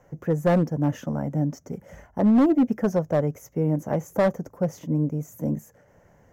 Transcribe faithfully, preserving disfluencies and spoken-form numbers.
represent a national identity. And maybe because of that experience, I started questioning these things